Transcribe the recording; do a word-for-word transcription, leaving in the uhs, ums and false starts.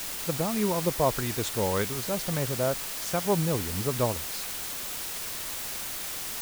The value of the property destroyed was estimated at several millions of dollars.